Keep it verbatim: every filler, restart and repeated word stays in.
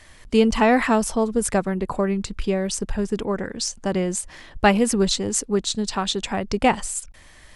The entire household was governed according to Pierre's supposed orders, that is, by his wishes, which Natasha tried to guess.